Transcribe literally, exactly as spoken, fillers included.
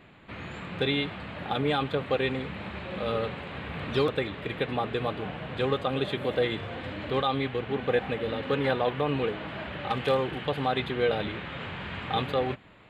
तरी आम्ही आमच्या परीने जेवढं येईल क्रिकेट माध्यमातून जेवढं चांगलं शिकवता येईल तेवढा आम्ही भरपूर प्रयत्न केला, पण या लॉकडाऊनमुळे आमच्यावर उपासमारीची वेळ आली. आमचा